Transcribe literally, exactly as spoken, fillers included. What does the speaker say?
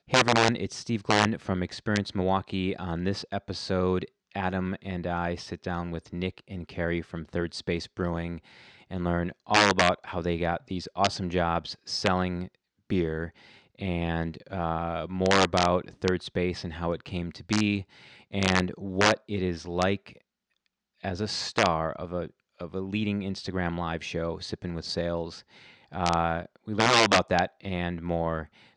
Hey everyone, it's Steve Glenn from Experience Milwaukee. On this episode, Adam and I sit down with Nick and Carrie from Third Space Brewing and learn all about how they got these awesome jobs selling beer and uh, more about Third Space and how it came to be and what it is like as a star of a of a leading Instagram live show, Sippin' with Sales. Uh, we learn all about that and more.